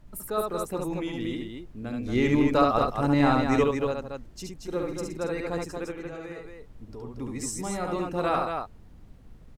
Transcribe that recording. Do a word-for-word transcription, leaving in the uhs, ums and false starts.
ಪ್ರಸ್ಥಭೂಮಿಲಿ ನಂಗೆ ಏನು ಅಂತ ಅರ್ಥನೇ ಆಗದಿರೋ ಚಿತ್ರ ವಿಚಿತ್ರ ರೇಖಾಚಿತ್ರಗಳಿದ್ದಾವೆ. ದೊಡ್ಡ ವಿಸ್ಮಯ ಅದೊಂಥರ.